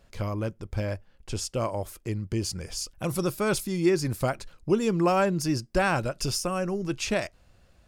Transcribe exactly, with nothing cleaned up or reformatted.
Carr led the pair to start off in business. And for the first few years, in fact, William Lyons' dad had to sign all the checks.